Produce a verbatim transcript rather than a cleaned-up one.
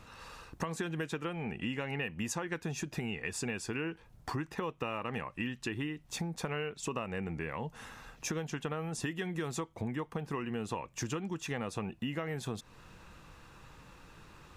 프랑스 현지 매체들은 이강인의 미사일 같은 슈팅이 에스엔에스를 불태웠다라며 일제히 칭찬을 쏟아냈는데요. 최근 출전한 세 경기 연속 공격 포인트를 올리면서 주전 구축에 나선 이강인 선수.